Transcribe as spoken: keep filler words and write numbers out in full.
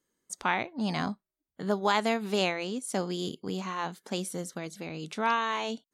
part, you know, the weather varies. So we, we have places where it's very dry,